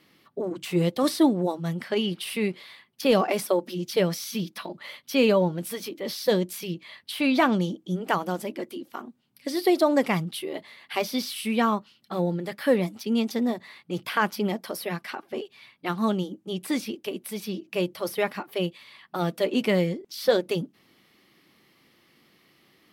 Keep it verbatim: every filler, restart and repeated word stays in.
五觉都是我们可以去借由 S O P 借由系统借由我们自己的设计去让你引导到这个地方，可是最终的感觉还是需要呃我们的客人今天真的你踏进了 Tosria 咖啡，然后你你自己给自己给 Tosria 咖啡呃的一个设定。